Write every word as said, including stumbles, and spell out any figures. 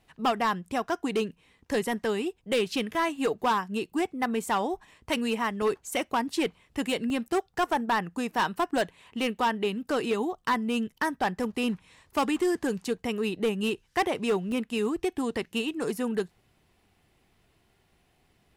bảo đảm theo các quy định. Thời gian tới, để triển khai hiệu quả nghị quyết năm mươi sáu, Thành ủy Hà Nội sẽ quán triệt thực hiện nghiêm túc các văn bản quy phạm pháp luật liên quan đến cơ yếu, an ninh, an toàn thông tin. Phó Bí thư Thường trực Thành ủy đề nghị các đại biểu nghiên cứu tiếp thu thật kỹ nội dung được